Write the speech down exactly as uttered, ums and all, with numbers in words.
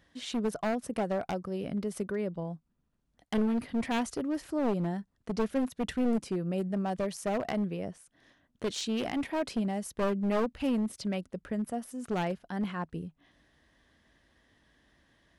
She was altogether ugly and disagreeable, and when contrasted with Florina, the difference between the two made the mother so envious that she and Troutina spared no pains to make the princess's life unhappy.